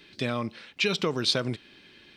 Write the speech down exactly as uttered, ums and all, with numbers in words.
down just over seventy.